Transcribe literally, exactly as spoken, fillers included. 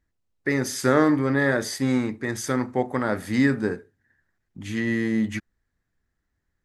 pensando, né, assim, pensando um pouco na vida, de, de